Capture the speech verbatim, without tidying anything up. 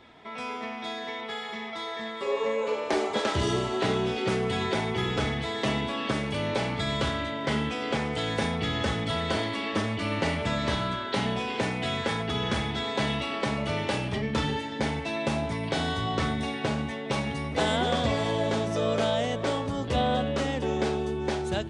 青空へと向かってる桜